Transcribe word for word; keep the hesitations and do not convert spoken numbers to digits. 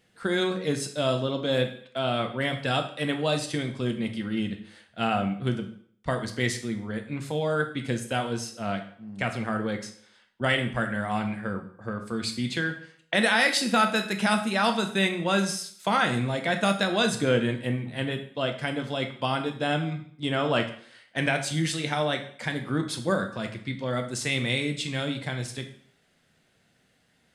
crew is a little bit uh, ramped up, and it was to include Nikki Reed, um, who the part was basically written for, because that was uh, mm. Catherine Hardwicke's writing partner on her her first feature. And I actually thought that the Kathy Alva thing was fine. Like, I thought that was good, and and and it like kind of like bonded them, you know, like, and that's usually how like kind of groups work. Like, if people are of the same age, you know, you kind of stick